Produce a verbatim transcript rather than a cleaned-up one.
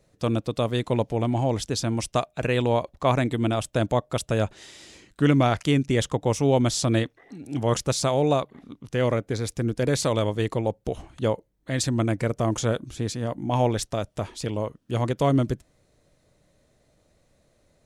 tuonne tota viikonlopulle mahdollisesti semmoista reilua kaksikymmentä asteen pakkasta ja kylmää kenties koko Suomessa, niin voiko tässä olla teoreettisesti nyt edessä oleva viikonloppu jo ensimmäinen kerta, onko se siis ihan mahdollista, että silloin johonkin toimenpiteeseen